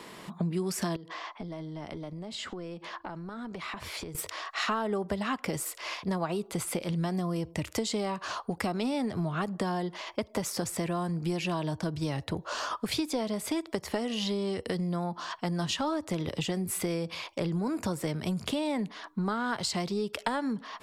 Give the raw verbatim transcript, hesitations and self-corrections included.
عم بيوصل للنشوة ما عم بيحفز حاله، بالعكس نوعية السائل المنوي بترتجع وكمان معدل التستوستيرون بيرجع لطبيعته. وفي دراسات بتفرجي انه النشاط الجنسي المنتظم ان كان مع شريك ام